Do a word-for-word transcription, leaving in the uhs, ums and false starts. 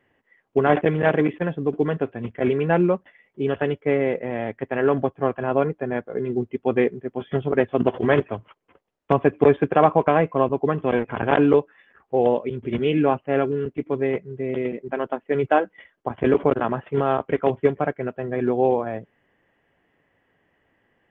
Una vez termine la revisión, esos documentos tenéis que eliminarlos y no tenéis que, eh, que tenerlos en vuestro ordenador ni tener ningún tipo de, de posición sobre esos documentos. Entonces, todo ese trabajo que hagáis con los documentos, de descargarlos o imprimirlos, hacer algún tipo de, de, de anotación y tal, pues hacerlo con la máxima precaución para que no tengáis luego... Eh,